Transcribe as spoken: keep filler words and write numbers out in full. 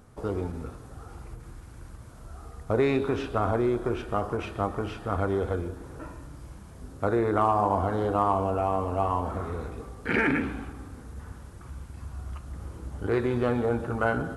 Govind. Hare Krishna Hare Krishna Krishna Krishna Hare Hare, Hare Ram Hare Ram Ram Ram Hare Hare. Ladies and gentlemen,